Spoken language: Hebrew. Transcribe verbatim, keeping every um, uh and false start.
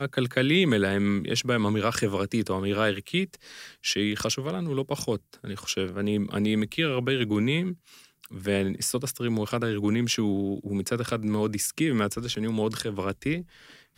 כלכליים, אלא הם, יש בהם אמירה חברתית או אמירה ערכית, שהיא חשובה לנו לא פחות, אני חושב. אני, אני מכיר הרבה ארגונים, וסודה סטרים הוא אחד הארגונים שהוא מצד אחד מאוד עסקי, ומהצד השני הוא מאוד חברתי,